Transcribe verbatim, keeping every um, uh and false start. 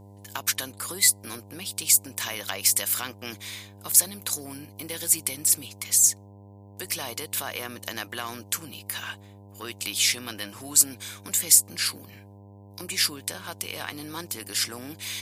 Abstand größten und mächtigsten Teilreichs der Franken, auf seinem Thron in der Residenz Metis. Bekleidet war er mit einer blauen Tunika, rötlich schimmernden Hosen und festen Schuhen. Um die Schulter hatte er einen Mantel geschlungen,